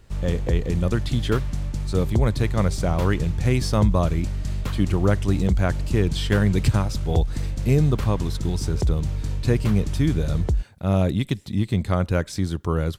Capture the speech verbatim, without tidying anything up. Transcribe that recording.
a, a, another teacher. So if you want to take on a salary and pay somebody to directly impact kids, sharing the gospel in the public school system, taking it to them, uh, you could you can contact Cesar Perez.